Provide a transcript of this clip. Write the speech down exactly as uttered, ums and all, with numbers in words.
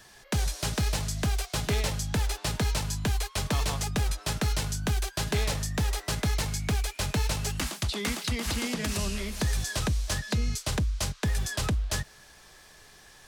Cheat, cheat, cheat, and no need.